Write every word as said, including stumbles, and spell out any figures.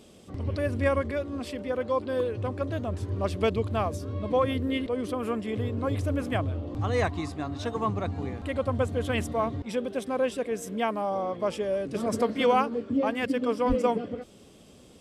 No bo to jest wiarygodny, wiarygodny tam kandydat, znaczy według nas. No bo inni to już są rządzili, no i chcemy zmiany. Ale jakiej zmiany? Czego wam brakuje? Takiego tam bezpieczeństwa i żeby też nareszcie jakaś zmiana właśnie też nastąpiła, a nie tylko rządzą.